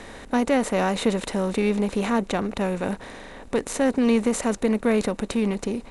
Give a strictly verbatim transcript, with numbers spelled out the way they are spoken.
I dare say I should have told you even if he had jumped over, but certainly this has been a great opportunity.